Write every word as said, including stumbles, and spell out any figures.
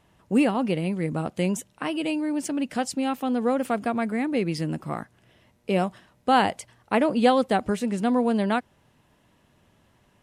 We all get angry about things. I get angry when somebody cuts me off on the road if I've got my grandbabies in the car. You know, but I don't yell at that person because, number one, they're not